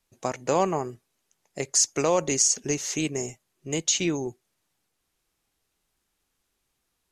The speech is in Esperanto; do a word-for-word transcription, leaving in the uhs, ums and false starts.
Pardonon, eksplodis li fine, ne ĉiu.